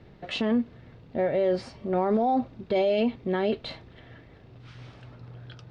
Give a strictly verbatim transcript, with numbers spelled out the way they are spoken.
There is normal, day, night.